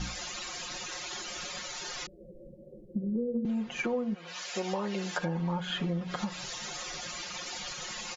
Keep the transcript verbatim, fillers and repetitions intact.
Джонни, Джонни, это маленькая машинка.